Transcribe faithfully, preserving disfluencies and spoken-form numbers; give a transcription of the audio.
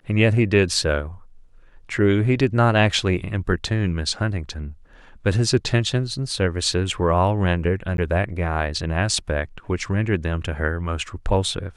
and yet he did so. True, he did not actually importune Miss Huntington, but his attentions and services were all rendered under that guise and aspect which rendered them to her most repulsive.